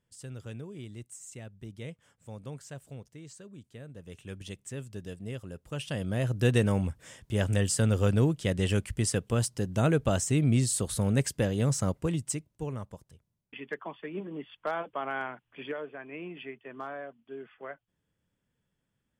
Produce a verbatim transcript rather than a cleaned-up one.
Sun Renault et Laetitia Béguin vont donc s'affronter ce week-end avec l'objectif de devenir le prochain maire de Denôme. Pierre Nelson Renault, qui a déjà occupé ce poste dans le passé, mise sur son expérience en politique pour l'emporter. J'étais conseiller municipal pendant plusieurs années. J'ai été maire deux fois.